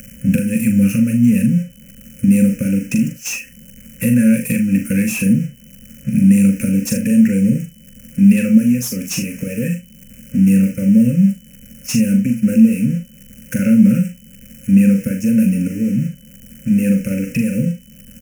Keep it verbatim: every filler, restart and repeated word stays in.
donjo i mwaka manyien, nino palo tich, N R M Liberation, nino palo Chadendremo, nino ma Yesu ochie kwede, nino pa mon, chieng' abich maleng, Karama, nino pa Jana Nilurum, nino pa lutino,